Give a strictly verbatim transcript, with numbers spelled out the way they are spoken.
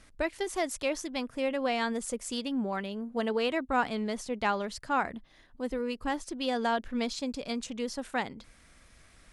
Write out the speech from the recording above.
Breakfast had scarcely been cleared away on the succeeding morning when a waiter brought in Mister Dowler's card, with a request to be allowed permission to introduce a friend.